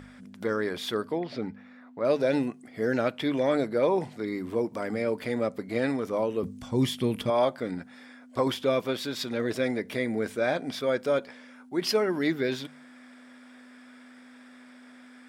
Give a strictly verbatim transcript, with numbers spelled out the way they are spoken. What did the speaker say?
various circles. And, well, then here not too long ago, the vote by mail came up again with all the postal talk and post offices and everything that came with that. And so I thought we'd sort of revisit